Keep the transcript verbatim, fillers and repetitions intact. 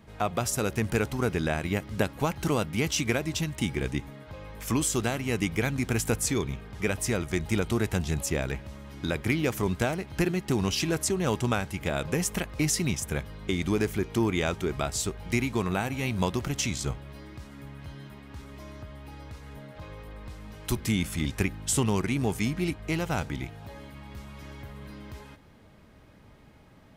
Abbassa la temperatura dell'aria da quattro a dieci gradi centigradi. Flusso d'aria di grandi prestazioni grazie al ventilatore tangenziale. La griglia frontale permette un'oscillazione automatica a destra e sinistra e i due deflettori alto e basso dirigono l'aria in modo preciso. Tutti i filtri sono rimovibili e lavabili.